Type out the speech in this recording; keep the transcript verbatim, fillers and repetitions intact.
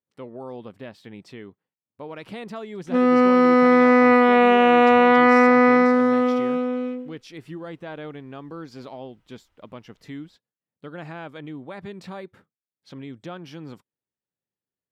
the world of Destiny two. But what I can tell you is that it is going to be coming out on February twenty-second of next year, which, if you write that out in numbers, is all just a bunch of twos. They're going to have a new weapon type, some new dungeons, of